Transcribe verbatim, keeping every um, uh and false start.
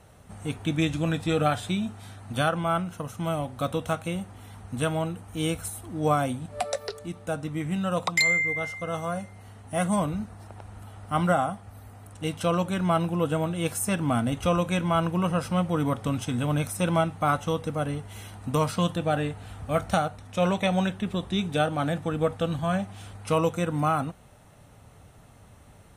একটি বীজগণিতীয় রাশি যার মান সবসময় অজ্ঞাত থাকে, যেমন এক্স, ওয়াই ইত্যাদি বিভিন্ন রকমভাবে প্রকাশ করা হয়। এখন আমরা এই চলকের মানগুলো, যেমন এক্স এর মান, এই চলকের মানগুলো সবসময় পরিবর্তনশীল, যেমন এক্স এর মান পাঁচ হতে পারে, দশ হতে পারে। অর্থাৎ চলক এমন একটি প্রতীক যার মানের পরিবর্তন হয়। চলকের মান